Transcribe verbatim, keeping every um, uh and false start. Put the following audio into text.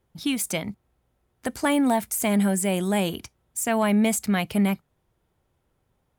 Houston. The plane left San Jose late, so I missed my connect.